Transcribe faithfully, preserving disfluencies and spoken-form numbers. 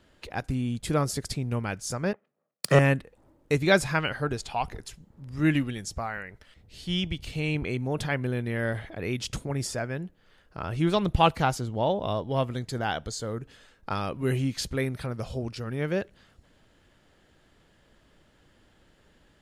at the two thousand sixteen Nomad Summit. And if you guys haven't heard his talk, it's really, really inspiring. He became a multimillionaire at age twenty-seven. Uh, he was on the podcast as well. Uh, we'll have a link to that episode uh, where he explained kind of the whole journey of it.